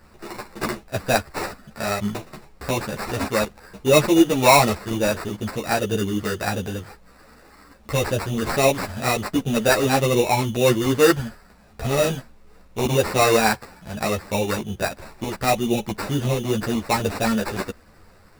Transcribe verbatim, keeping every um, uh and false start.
effect um, process just yet. You also leave them raw enough to do that, so you can still add a bit of reverb, add a bit of processing yourselves. Um, speaking of that, we have a little onboard reverb, pan, A D S R rack, and L S O rate and depth. These probably won't be too handy until you find a sound that's just